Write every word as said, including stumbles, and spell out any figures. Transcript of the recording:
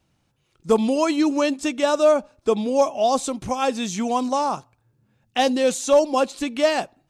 The more you win together, the more awesome prizes you unlock. And there's so much to get.